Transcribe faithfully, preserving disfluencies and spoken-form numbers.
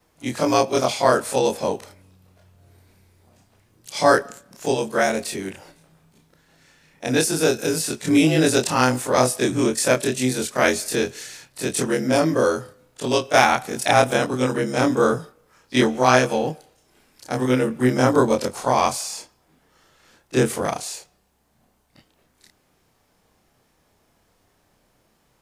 You come up with a heart full of hope, heart full of gratitude. And this is a this is, communion is a time for us that, who accepted Jesus Christ to, to, to remember, to look back. It's Advent. We're going to remember the arrival, and we're going to remember what the cross did for us.